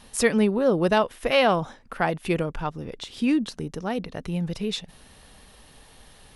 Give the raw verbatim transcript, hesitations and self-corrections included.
"Certainly will, without fail," cried Fyodor Pavlovitch, hugely delighted at the invitation.